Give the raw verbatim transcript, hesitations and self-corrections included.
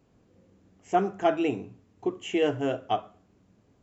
some cuddling could cheer her up